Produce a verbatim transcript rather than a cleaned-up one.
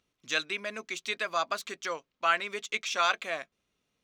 ਜਲਦੀ, ਮੈਨੂੰ ਕਿਸ਼ਤੀ 'ਤੇ ਵਾਪਸ ਖਿੱਚੋ। ਪਾਣੀ ਵਿੱਚ ਇੱਕ ਸ਼ਾਰਕ ਹੈ।